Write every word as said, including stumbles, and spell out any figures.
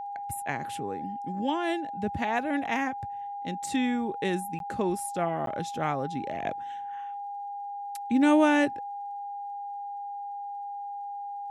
apps, actually. One, the Pattern app, and two is the CoStar Astrology app. You know what?